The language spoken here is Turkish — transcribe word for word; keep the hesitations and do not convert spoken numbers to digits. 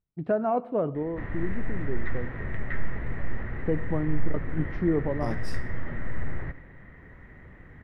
Bir tane at vardı, o birinci filmdeydi sanki. Tek boynuzlu at uçuyor falan. At.